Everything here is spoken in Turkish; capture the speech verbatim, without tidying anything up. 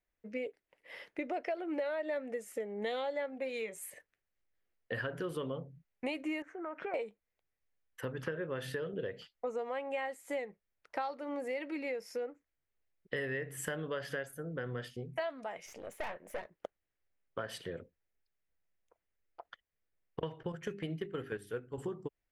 Bir, bir bakalım ne alemdesin, ne alemdeyiz. E hadi o zaman. Ne diyorsun? Okey. Tabii tabii başlayalım direkt. O zaman gelsin. Kaldığımız yeri biliyorsun. Evet, sen mi başlarsın, ben başlayayım. Sen başla, sen sen. Başlıyorum. Pohpohçu Pinti Profesör pofur